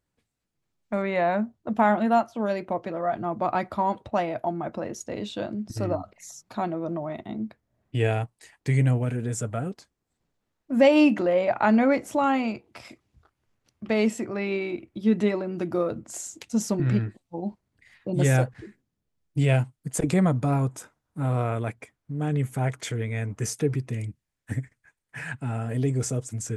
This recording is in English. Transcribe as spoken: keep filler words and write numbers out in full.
Oh yeah. Apparently that's really popular right now, but I can't play it on my PlayStation, so Mm. that's kind of annoying. Yeah. Do you know what it is about? Vaguely, I know it's like basically you're dealing the goods to some Mm. people in a Yeah. city. Yeah. It's a game about uh like manufacturing and distributing uh illegal substances.